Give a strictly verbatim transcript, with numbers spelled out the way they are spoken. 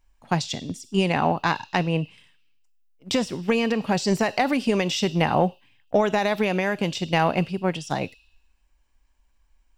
questions, you know, I, I mean, just random questions that every human should know or that every American should know. And people are just like,